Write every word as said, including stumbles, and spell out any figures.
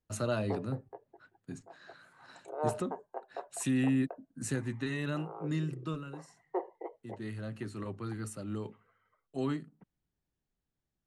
pasar algo, ¿no? Pues, ¿listo? Si, si a ti te dieran mil dólares y te dijeran que solo puedes gastarlo hoy